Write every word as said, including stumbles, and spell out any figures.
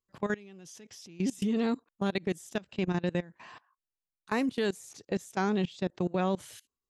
recording in the sixties, you know, a lot of good stuff came out of there. I'm just astonished at the wealth